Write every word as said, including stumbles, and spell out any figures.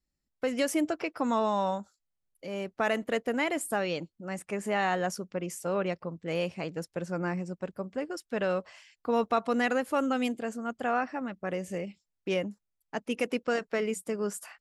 Pues yo siento que como eh, para entretener está bien, no es que sea la super historia compleja y los personajes súper complejos, pero como para poner de fondo mientras uno trabaja me parece bien. ¿A ti qué tipo de pelis te gusta?